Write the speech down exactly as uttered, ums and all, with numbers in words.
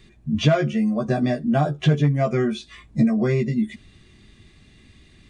judging. What that meant, not judging others in a way that you can